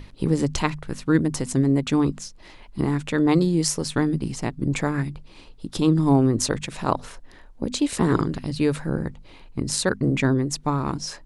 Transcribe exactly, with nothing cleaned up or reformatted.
He was attacked with rheumatism in the joints, and after many useless remedies had been tried, he came home in search of health, which he found, as you have heard, in certain German spas.